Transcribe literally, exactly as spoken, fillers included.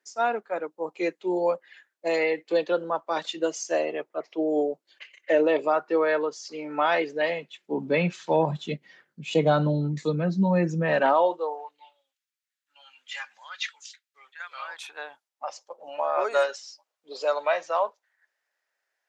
necessário, cara, porque tu, é, tu entra numa partida séria pra tu é, levar teu elo assim mais, né? Tipo, bem forte, chegar num, pelo menos num esmeralda ou num, num diamante, como diamante, né? Uma das, dos elos mais altos.